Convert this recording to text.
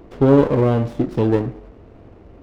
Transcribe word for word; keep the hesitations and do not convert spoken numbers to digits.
tour around Switzerland.